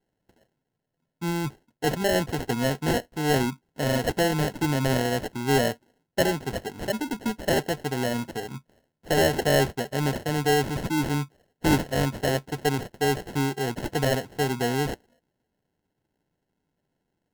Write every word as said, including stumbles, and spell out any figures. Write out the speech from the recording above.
Terminal system, net, net, right, uh, terminal system, net, right, current system, and to keep a test lantern. Says that the M S N days of season, whose and that to finish first to, uh, to the direct surveys.